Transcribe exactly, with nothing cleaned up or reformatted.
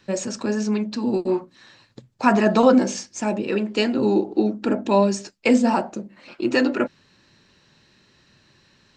essas coisas muito quadradonas, sabe? Eu entendo o, o propósito, exato. Entendo o propósito